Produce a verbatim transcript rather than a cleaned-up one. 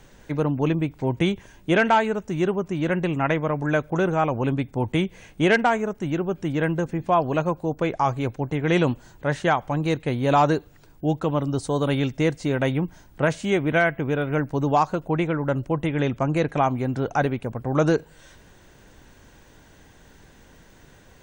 நடைபெறும் ஒலிம்பிக் போட்டி, இரண்டாயிரத்து இருபத்தி இரண்டில் நடைபெறவுள்ள குளிர்கால ஒலிம்பிக் போட்டி, இரண்டாயிரத்து இருபத்தி இரண்டு ஃபிஃபா உலகக்கோப்பை ஆகிய போட்டிகளிலும் ரஷ்யா பங்கேற்க இயலாது. ஊக்கமருந்து சோதனையில் தேர்ச்சியடையும் ரஷ்ய விளையாட்டு வீரர்கள் பொதுவாக கொடிகளுடன் போட்டிகளில் பங்கேற்கலாம் என்று அறிவிக்கப்பட்டுள்ளது.